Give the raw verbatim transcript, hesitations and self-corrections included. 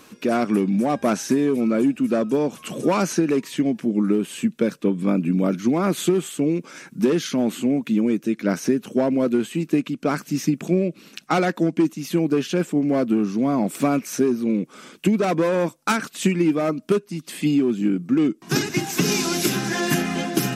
car le mois passé, on a eu tout d'abord trois sélections pour le Super Top vingt du mois de juin. Ce sont des chansons qui ont été classées trois mois de suite et qui participeront à la compétition des chefs au mois de juin en fin de saison. Tout d'abord, Art Sullivan, Petite fille aux yeux bleus.